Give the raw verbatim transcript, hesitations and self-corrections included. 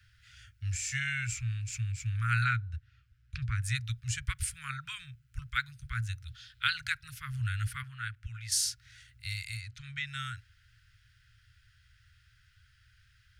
Monsieur son son son malade compas direct donc monsieur pas font album pour pas gon compas direct. Al gat dans Favona, dans Favona police et, et tomber dans